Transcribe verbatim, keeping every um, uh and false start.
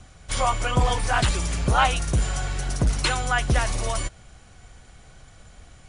Dropping lows, I do like. Don't like that boy.